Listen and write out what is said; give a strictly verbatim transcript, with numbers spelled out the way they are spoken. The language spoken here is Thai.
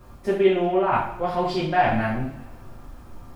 จะไปรู้ล่ะว่าเขาคิดแบบนั้น